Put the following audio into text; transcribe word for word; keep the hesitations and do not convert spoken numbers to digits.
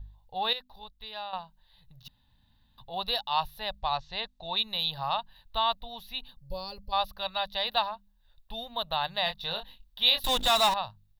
ओए खोतेआ, ओह्दे आस्सै-पास्सै कोई नेईं हा तां तूं उस्सी बाल पास करना चाहिदा हा। तूं मदानै च केह् सोचा दा हा?